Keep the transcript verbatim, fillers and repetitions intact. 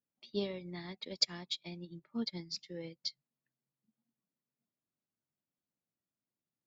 appear not to attach any importance to it.